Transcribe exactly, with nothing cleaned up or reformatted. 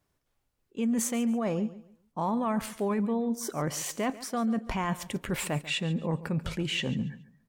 In the same way, all our foibles are steps on the path to perfection or completion,